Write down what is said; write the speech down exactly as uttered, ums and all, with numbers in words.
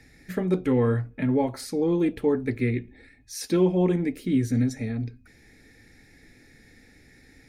from the door and walked slowly toward the gate, still holding the keys in his hand.